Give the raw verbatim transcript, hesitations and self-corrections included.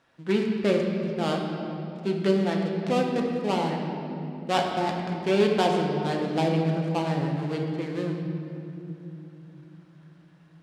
Brief faces thought he'd been like a torpid fly, brought back to gay buzzing by the lighting of a fire in a wintry room.